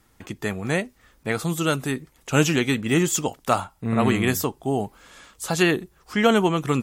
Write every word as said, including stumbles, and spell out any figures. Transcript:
있기 때문에 내가 선수들한테 전해줄 얘기를 미리 해줄 수가 없다라고 음. 얘기를 했었고 사실 훈련을 보면 그런